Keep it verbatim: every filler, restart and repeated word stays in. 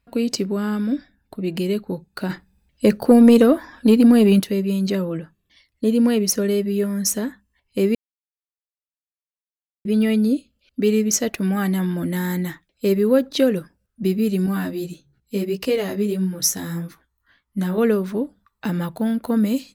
kuyitibwamu ku bigere kwokka. Ekkuumiro lirimu ebintu eby'enjawulo. Lirimu ebisolo ebiyonsa, ebinyonyi biri bisatu mu ana mu munaana, ebiwojjolo bibiri mu abiri, ebikere abiri mu musanvu, nawolovu, amakonkome